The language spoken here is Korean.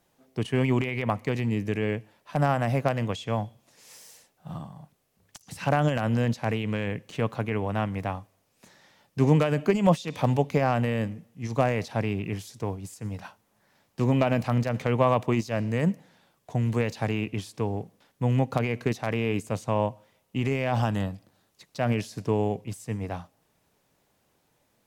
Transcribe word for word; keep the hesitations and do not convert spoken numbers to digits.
또 조용히 우리에게 맡겨진 일들을 하나하나 해가는 것이요, 어, 사랑을 나누는 자리임을 기억하기를 원합니다. 누군가는 끊임없이 반복해야 하는 육아의 자리일 수도 있습니다. 누군가는 당장 결과가 보이지 않는 공부의 자리일 수도, 묵묵하게 그 자리에 있어서 일해야 하는 직장일 수도 있습니다.